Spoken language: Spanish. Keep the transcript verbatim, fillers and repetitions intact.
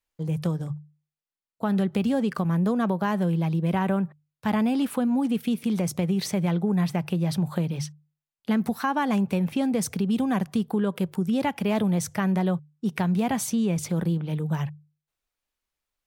de todo. Cuando el periódico mandó un abogado y la liberaron, para Nelly fue muy difícil despedirse de algunas de aquellas mujeres. La empujaba la intención de escribir un artículo que pudiera crear un escándalo y cambiar así ese horrible lugar.